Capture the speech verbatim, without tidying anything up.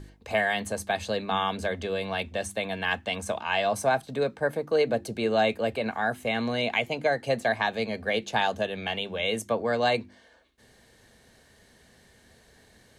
parents, especially moms, are doing like this thing and that thing, so I also have to do it perfectly. But to be like, like in our family, I think our kids are having a great childhood in many ways, but we're like,